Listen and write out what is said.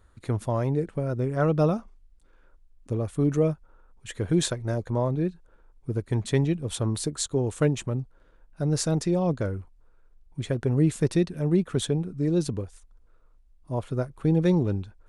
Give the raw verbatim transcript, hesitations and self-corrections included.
You can find it where the Arabella, the La Foudre, which Cahusac now commanded, with a contingent of some six score Frenchmen, and the Santiago, which had been refitted and rechristened the Elizabeth, after that Queen of England